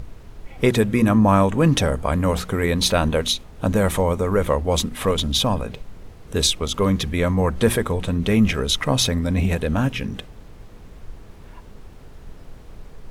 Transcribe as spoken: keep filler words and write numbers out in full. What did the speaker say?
It had been a mild winter by North Korean standards, and therefore the river wasn't frozen solid. This was going to be a more difficult and dangerous crossing than he had imagined.